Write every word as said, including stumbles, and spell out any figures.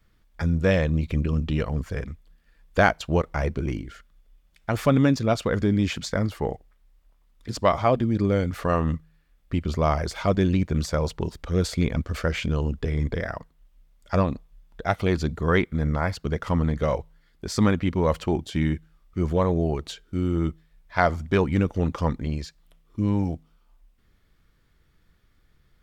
and then you can go and do your own thing. That's what I believe. And fundamentally, that's what Everyday Leadership stands for. It's about how do we learn from people's lives, how they lead themselves both personally and professional day in, day out. I don't, accolades are great and they're nice, but they come and they go. There's so many people I've talked to who have won awards, who have built unicorn companies, who